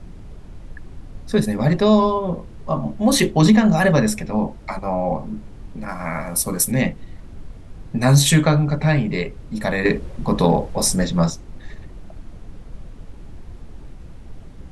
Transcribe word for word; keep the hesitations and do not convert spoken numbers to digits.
そうですね。割と、あもしお時間があればですけど、あの、な、そうですね。何週間か単位で行かれることをお勧めします。